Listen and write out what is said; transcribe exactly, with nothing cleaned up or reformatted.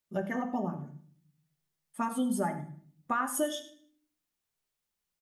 daquela palavra. Faz um desenho. Passas